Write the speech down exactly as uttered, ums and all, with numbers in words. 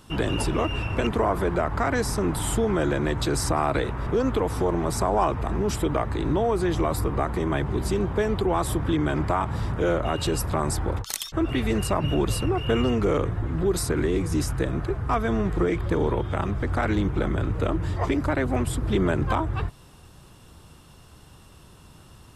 pentru a vedea care sunt sumele necesare într-o formă sau alta, nu știu dacă e nouăzeci la sută, dacă e mai puțin, pentru a suplimenta uh, acest transport. În privința burselor, pe lângă bursele existente, avem un proiect european pe care îl implementăm, prin care vom suplimenta